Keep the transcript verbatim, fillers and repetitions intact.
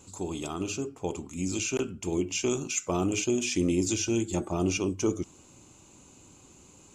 Koreanische, portugiesische, deutsche, spanische, chinesische, japanische und türkische.